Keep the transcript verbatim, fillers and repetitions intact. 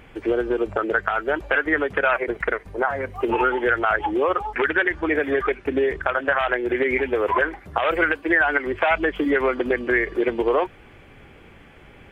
முதலமைச்சர் சந்திரகாந்தன், பிரதி அமைச்சராக இருக்கிற விநாயகர் முரளிதரன் ஆகியோர் விடுதலை புலிகள் இயக்கத்திலே கடந்த காலங்களிலே இருந்தவர்கள். அவர்களிடத்திலே நாங்கள் விசாரணை செய்ய வேண்டும் என்று விரும்புகிறோம்.